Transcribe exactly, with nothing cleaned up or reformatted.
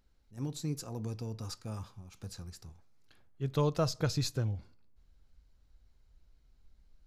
nemocníc, alebo je to otázka špecialistov? Je to otázka systému.